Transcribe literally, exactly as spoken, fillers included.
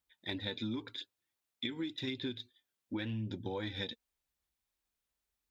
and had looked irritated when the boy had